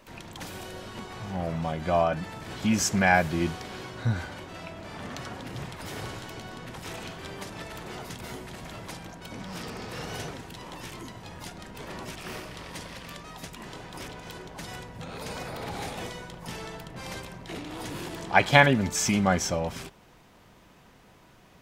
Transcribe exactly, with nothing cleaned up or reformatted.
Oh my god. He's mad, dude. I can't even see myself.